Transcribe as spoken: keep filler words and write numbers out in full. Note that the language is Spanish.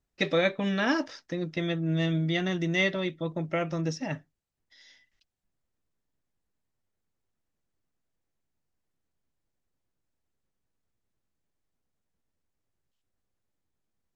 que pagar con una app. Tengo que me, me envían el dinero y puedo comprar donde sea.